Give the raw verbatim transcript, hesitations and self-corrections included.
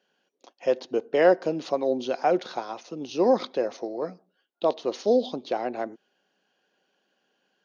Het beperken van onze uitgaven zorgt ervoor dat we volgend jaar naar